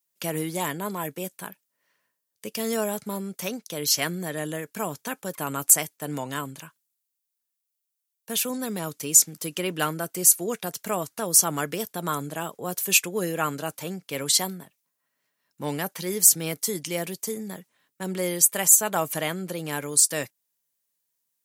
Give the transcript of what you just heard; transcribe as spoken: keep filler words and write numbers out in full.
hur hjärnan arbetar. Det kan göra att man tänker, känner eller pratar på ett annat sätt än många andra. Personer med autism tycker ibland att det är svårt att prata och samarbeta med andra och att förstå hur andra tänker och känner. Många trivs med tydliga rutiner men blir stressade av förändringar och stök.